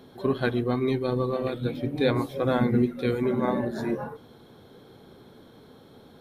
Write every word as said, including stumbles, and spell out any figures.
hari bamwe baba badafite amafaranga bitewe n'impamvu